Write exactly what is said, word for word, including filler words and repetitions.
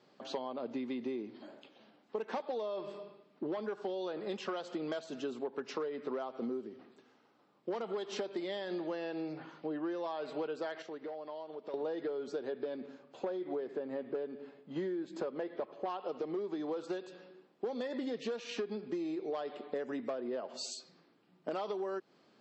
on a D V D. But a couple of wonderful and interesting messages were portrayed throughout the movie. One of which at the end, when we realize what is actually going on with the Legos that had been played with and had been used to make the plot of the movie, was that, well, maybe you just shouldn't be like everybody else. In other words,